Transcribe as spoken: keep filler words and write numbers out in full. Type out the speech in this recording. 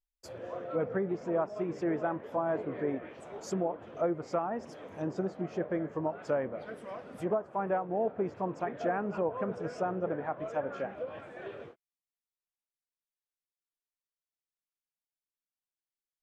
Where previously our C series amplifiers would be somewhat oversized, and so this will be shipping from October. If you'd like to find out more, please contact Jans or come to the stand and I'd be happy to have a chat.